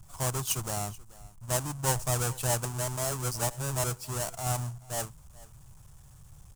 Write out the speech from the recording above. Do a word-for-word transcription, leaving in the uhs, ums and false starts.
خارج شدند، ولی با فدا کردن مرگ زن مرتی ام در